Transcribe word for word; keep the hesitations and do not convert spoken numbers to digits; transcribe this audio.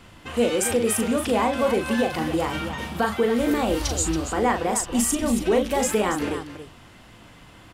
Es que decidió que algo debía cambiar. Bajo el lema Hechos, no palabras, hicieron huelgas de hambre.